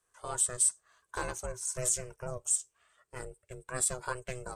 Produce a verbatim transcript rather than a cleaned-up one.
horses, colorful Frisian cloaks, and impressive hunting dogs.